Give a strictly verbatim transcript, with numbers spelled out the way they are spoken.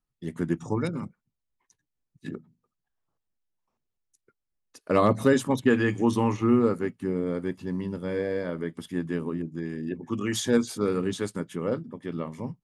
Il n'y a que des problèmes. Alors après, je pense qu'il y a des gros enjeux avec, heu, avec les minerais, avec parce qu'il y a des re il y a des il y a beaucoup de richesses, heu, richesses naturelles, donc il y a de l'argent.